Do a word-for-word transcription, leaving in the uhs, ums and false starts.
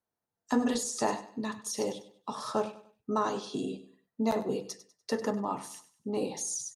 Ymrysau natur ochr mae hi newid dy gymorth nes.